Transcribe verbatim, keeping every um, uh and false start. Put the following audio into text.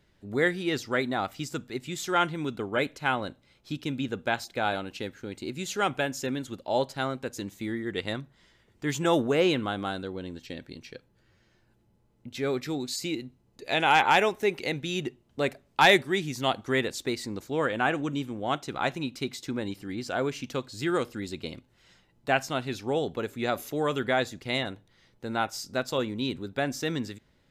where he is right now, if he's the if you surround him with the right talent, he can be the best guy on a championship winning team. If you surround Ben Simmons with all talent that's inferior to him, there's no way in my mind they're winning the championship. Joe, Joe, see, and I, I don't think Embiid, like, I agree he's not great at spacing the floor, and I wouldn't even want him. I think he takes too many threes. I wish he took zero threes a game. That's not his role, but if you have four other guys who can, then that's that's all you need. With Ben Simmons, if